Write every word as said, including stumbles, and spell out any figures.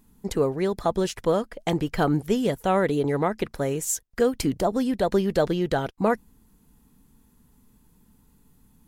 to a real published book and become the authority in your marketplace, go to w w w dot mark